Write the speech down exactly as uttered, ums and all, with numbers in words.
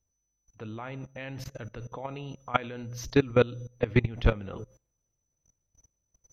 The line ends at the Coney Island-Stillwell Avenue terminal.